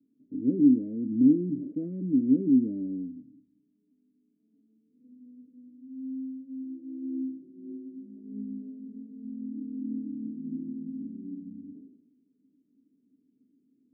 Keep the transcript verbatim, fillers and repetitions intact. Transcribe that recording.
Radio made from radio.